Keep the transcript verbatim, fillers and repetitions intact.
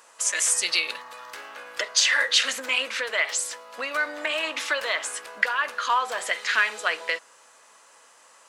us to do. The church was made for this. We were made for this. God calls us at times like this